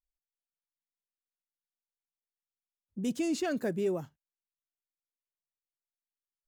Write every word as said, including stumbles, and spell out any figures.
Bikin shan kabewa